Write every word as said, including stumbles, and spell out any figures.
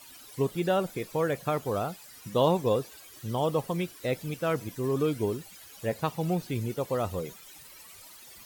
প্ৰতিডাল শেষৰ ৰেখাৰ পৰা দহ গজ ন দশমিক এক মিটাৰ ভিতৰলৈ গ'ল ৰেখাসমূহ চিহ্নিত কৰা হয়।